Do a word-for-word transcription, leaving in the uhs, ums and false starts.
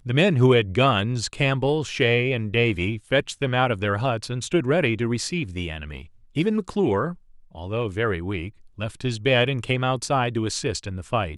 The men who had guns, Campbell, Shea, and Davy, fetched them out of their huts and stood ready to receive the enemy. Even McClure, although very weak, left his bed and came outside to assist in the fight.